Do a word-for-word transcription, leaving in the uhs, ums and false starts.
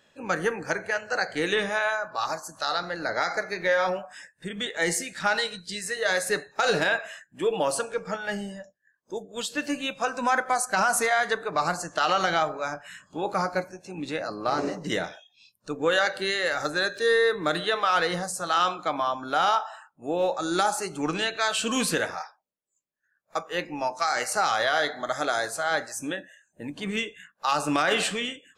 मरियम घर के अंदर अकेले है, बाहर से ताला मैं लगा करके गया हूं, फिर भी ऐसी खाने की चीजें या ऐसे फल हैं जो मौसम के फल नहीं है। तो पूछते थे कि ये फल तुम्हारे पास कहां से आया जबकि बाहर से ताला लगा हुआ है। तो वो कहा करते थे मुझे अल्लाह ने दिया है। तो गोया कि हजरत मरियम अलैहिस्सलाम का मामला वो अल्लाह से जुड़ने का शुरू से रहा। अब एक मौका ऐसा आया, एक मरहला ऐसा है जिसमें इनकी भी आजमाइश हुई